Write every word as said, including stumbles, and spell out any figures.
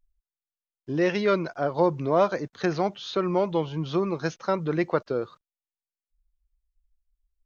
L'Hérione à robe noire est présente seulement dans une zone restreinte de l'équateur.